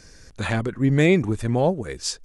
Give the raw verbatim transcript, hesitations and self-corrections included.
The habit remained with him always.